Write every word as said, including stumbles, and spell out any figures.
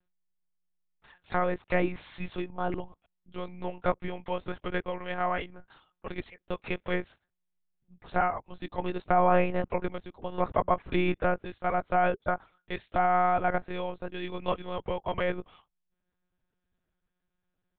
Sabes que ahí sí soy malo. Yo nunca pido un postre después de comerme esa vaina, porque siento que pues, o sea, como estoy comiendo esta vaina, porque me estoy comiendo las papas fritas, está la salsa, está la gaseosa, yo digo, no, yo no me puedo comer